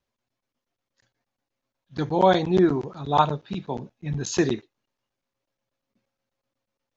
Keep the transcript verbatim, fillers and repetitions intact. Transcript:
The boy knew a lot of people in the city.